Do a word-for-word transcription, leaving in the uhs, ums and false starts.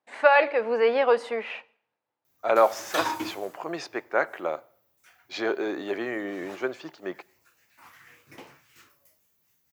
folle que vous ayez reçue? Alors ça, c'était sur mon premier spectacle. Il euh, y avait une jeune fille qui m'écrit.